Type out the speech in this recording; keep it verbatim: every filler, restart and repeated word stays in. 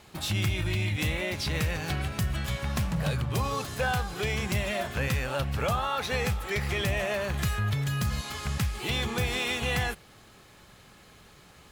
Чивый вечер, как будто бы не было прожитых лет, и мы не